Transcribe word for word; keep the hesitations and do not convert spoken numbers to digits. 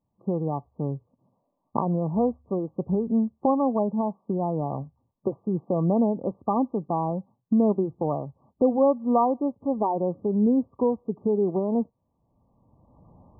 security officers. I'm your host, Lisa Payton, former White House C I O. The C I S O Minute is sponsored by KnowBe4, the world's largest provider for new school security awareness